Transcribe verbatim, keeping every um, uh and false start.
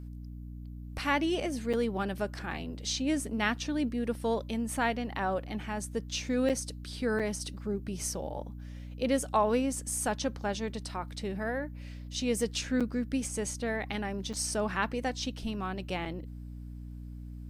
Patty is really one of a kind. She is naturally beautiful inside and out and has the truest, purest groupie soul. It is always such a pleasure to talk to her. She is a true groupie sister, and I'm just so happy that she came on again.